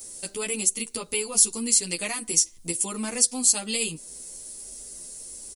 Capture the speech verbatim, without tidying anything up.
actuar en estricto apego a su condición de garantes, de forma responsable e